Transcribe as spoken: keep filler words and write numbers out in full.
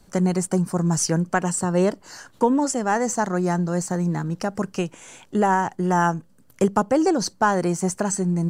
tener esta información para saber cómo se va desarrollando esa dinámica, porque la, la, el papel de los padres es trascendental.